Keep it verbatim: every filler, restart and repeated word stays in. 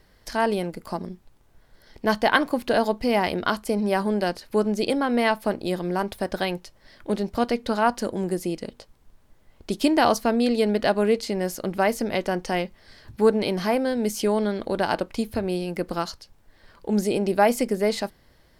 Australien gekommen. Nach der Ankunft der Europäer im achtzehnten Jahrhundert wurden sie immer mehr von ihrem Land verdrängt und in Protektorate umgesiedelt. Die Kinder aus Familien mit Aborigines und weißem Elternteil wurden in Heime, Missionen oder Adoptivfamilien gebracht, um sie in die weiße Gesellschaft